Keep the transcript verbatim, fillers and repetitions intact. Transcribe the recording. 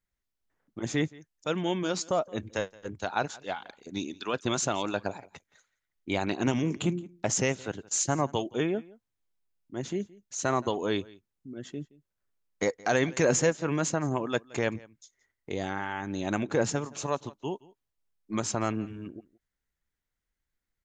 ماشي. فالمهم يا اسطى، انت انت عارف يعني دلوقتي مثلا اقول لك على حاجه. يعني انا ممكن اسافر سنه ضوئيه. ماشي، سنه ضوئيه. ماشي. انا يمكن اسافر مثلا، هقول لك كام. يعني انا ممكن اسافر بسرعه الضوء مثلا.